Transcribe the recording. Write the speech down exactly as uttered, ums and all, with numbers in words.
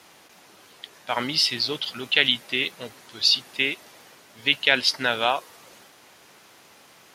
Parmi ces autres localités on peut citer Vekalsnava.